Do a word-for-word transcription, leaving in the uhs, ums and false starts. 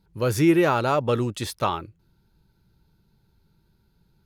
وزیر اعلیٰ بلوچستان